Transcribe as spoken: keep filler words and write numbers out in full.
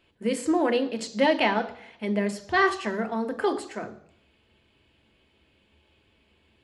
This morning it's dug out and there's plaster on the corkscrew.